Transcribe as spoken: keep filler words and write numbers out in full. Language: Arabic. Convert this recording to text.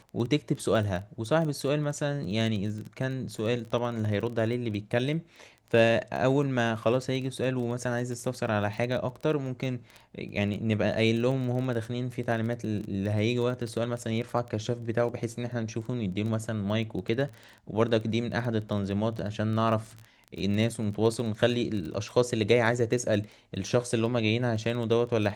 وتكتب سؤالها، وصاحب السؤال مثلا يعني إذا كان سؤال طبعا اللي هيرد عليه اللي بيتكلم، فاول ما خلاص هيجي سؤال ومثلا عايز يستفسر على حاجه اكتر، ممكن يعني نبقى قايل لهم وهم داخلين في تعليمات اللي هيجي وقت السؤال مثلا يرفع الكشاف بتاعه بحيث ان احنا نشوفه، نديله مثلا مايك وكده. وبرضك دي من احد التنظيمات عشان نعرف الناس ونتواصل ونخلي الاشخاص اللي جايه عايزه تسال الشخص اللي هم جايين عشانه دوت ولا